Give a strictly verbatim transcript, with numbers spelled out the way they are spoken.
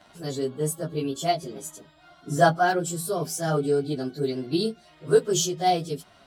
Значит, достопримечательности. За пару часов с аудиогидом Touring Bee вы посчитаете